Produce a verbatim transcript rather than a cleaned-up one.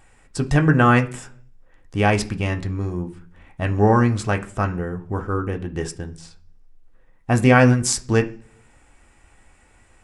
September ninth, the ice began to move, and roarings like thunder were heard at a distance. As the island split,